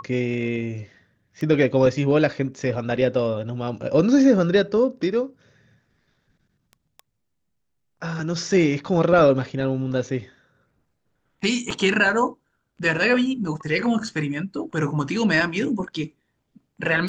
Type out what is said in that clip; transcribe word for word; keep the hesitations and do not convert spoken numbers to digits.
que siento que, como decís vos, la gente se desbandaría todo. No, ma- o no sé si se desbandaría todo, pero. Ah, no sé, es como raro imaginar un mundo así. Sí, es que es raro. De verdad que a mí me gustaría como experimento, pero como te digo, me da miedo porque realmente